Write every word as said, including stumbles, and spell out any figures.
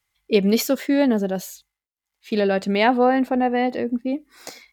eben nicht so fühlen, also dass viele Leute mehr wollen von der Welt irgendwie.